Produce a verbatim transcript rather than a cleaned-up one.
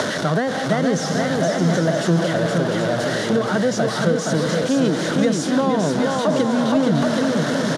Now that, that is uh, intellectual character that you have. You know, others I've heard say, hey, we are small, how can we win?